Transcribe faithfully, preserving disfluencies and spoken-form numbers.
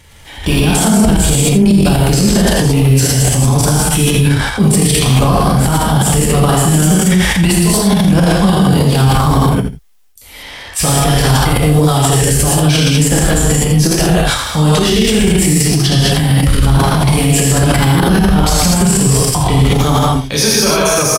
Die ersten Patienten, die bei Gesundheitsmobilitätsrecht vom Hause abgeben und sich von dort an Facharztgeld überweisen lassen, bis zu hundert Euro im Jahr kommen. Zweiter Tag der U-Reise des bayerischen Ministerpräsidenten Söder. Heute steht für den C S U-Chef eine private Audienz im Vatikan bei Papst Franziskus auf dem Programm. Es ist bereits das